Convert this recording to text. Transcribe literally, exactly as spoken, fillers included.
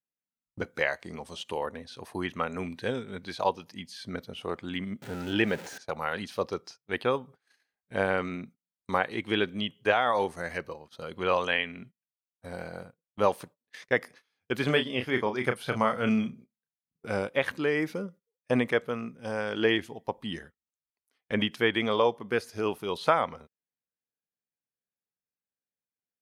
beperking of een stoornis, of hoe je het maar noemt. Hè. Het is altijd iets met een soort lim- een limit, zeg maar. Iets wat het, weet je wel. Um, maar ik wil het niet daarover hebben of zo. Ik wil alleen uh, wel... Ver- Kijk, het is een beetje ingewikkeld. Ik heb zeg maar een uh, echt leven en ik heb een uh, leven op papier. En die twee dingen lopen best heel veel samen.